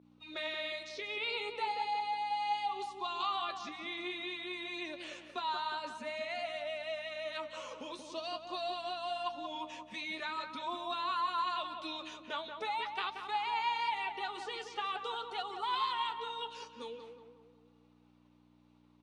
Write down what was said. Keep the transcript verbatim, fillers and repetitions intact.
Mente Deus pode fazer o socorro virá do alto. Não perca a fé, Deus está do teu lado. Não